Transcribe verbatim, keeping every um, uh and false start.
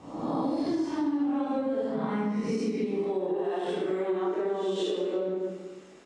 Oh, just tell my brother that I'm fifty people that are burning out their own children.